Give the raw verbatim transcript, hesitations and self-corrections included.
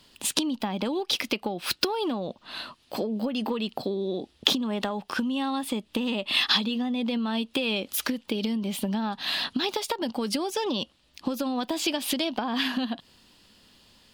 好きみたいで、大きくてこう太いのをこうゴリゴリこう木の枝を組み合わせて針金で巻いて作っているんですが、毎年多分こう上手に保存を私がすれば